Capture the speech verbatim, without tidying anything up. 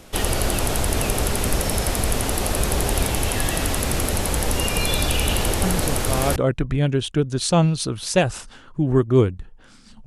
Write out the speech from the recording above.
Are to be understood the sons of Seth, who were good.